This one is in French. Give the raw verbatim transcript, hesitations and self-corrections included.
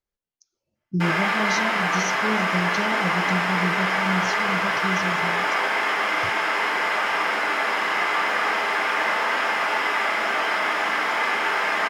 Les voyageurs disposent d'un guet avec un panneau d'information avec les horaires.